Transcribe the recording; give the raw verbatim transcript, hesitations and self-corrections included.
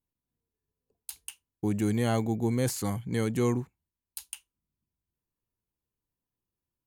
Òjò ní agogo mẹ́sàn-án ní ọjọ́rú.